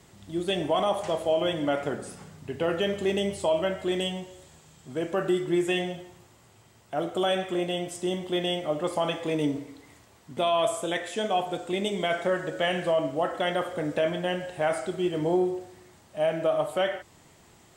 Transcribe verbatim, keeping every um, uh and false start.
using one of the following methods: detergent cleaning, solvent cleaning, vapor degreasing, alkaline cleaning, steam cleaning, ultrasonic cleaning. The selection of the cleaning method depends on what kind of contaminant has to be removed and the effect